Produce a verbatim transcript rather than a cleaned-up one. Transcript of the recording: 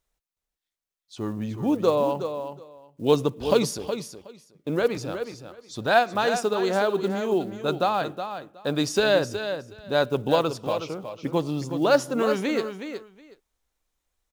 So Rabbi Yehuda was the Paisik in Rebbe's house. So that Ma'isa that we had with the mule that died, and they said that the blood is kosher because it was less than a Revi'ah.